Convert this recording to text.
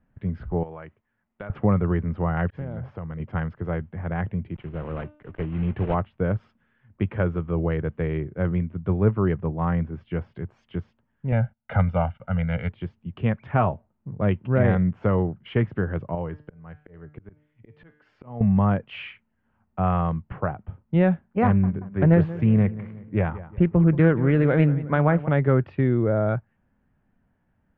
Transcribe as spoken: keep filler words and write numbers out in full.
acting school, like that's one of the reasons why I've seen yeah. this so many times, because I had acting teachers that were like, okay, you need to watch this because of the way that they, I mean, the delivery of the lines is just, it's just, yeah, comes off. I mean, it's just, you can't tell. Like, right. And so Shakespeare has always been my favorite because it, it took so much um, prep. Yeah. Yeah. And the, and the scenic, yeah. People who do it really well. I mean, my wife and I go to, uh,